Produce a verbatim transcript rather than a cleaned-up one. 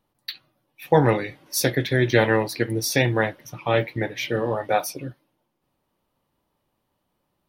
Formally, the Secretary-General is given the same rank as a High Commissioner or Ambassador.